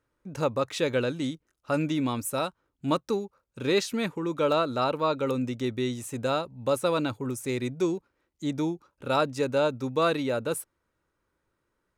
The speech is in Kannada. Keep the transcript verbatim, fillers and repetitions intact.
ವಿವಿಧ ಭಕ್ಷ್ಯಗಳಲ್ಲಿ ಹಂದಿಮಾಂಸ ಮತ್ತು ರೇಷ್ಮೆಹುಳುಗಳ ಲಾರ್ವಾಗಳೊಂದಿಗೆ ಬೇಯಿಸಿದ ಬಸವನಹುಳು ಸೇರಿದ್ದು, ಇದು ರಾಜ್ಯದ ದುಬಾರಿಯಾದ